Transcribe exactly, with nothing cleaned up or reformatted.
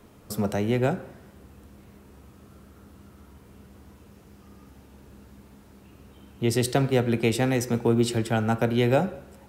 बताइएगा। ये सिस्टम की एप्लीकेशन है, इसमें कोई भी छेड़छाड़ ना करिएगा।